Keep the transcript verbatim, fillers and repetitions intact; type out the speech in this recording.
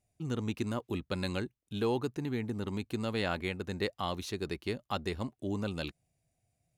നിർമ്മിക്കുന്ന ഉൽപ്പന്നങ്ങൾ ലോകത്തിന് വേണ്ടി നിർമ്മിക്കുന്നവയാകേണ്ടതിന്റെ ആവശ്യകതയ്ക്ക് അദ്ദേഹം ഊന്നൽ നൽകി.